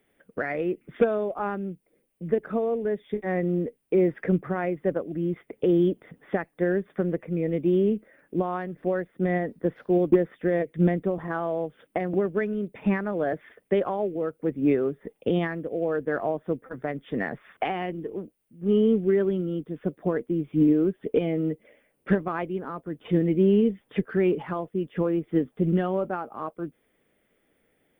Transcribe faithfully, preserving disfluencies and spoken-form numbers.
right? So um, the coalition is comprised of at least eight sectors from the community: law enforcement, the school district, mental health, and we're bringing panelists. They all work with youth and or they're also preventionists. And we really need to support these youth in providing opportunities to create healthy choices, to know about opportunities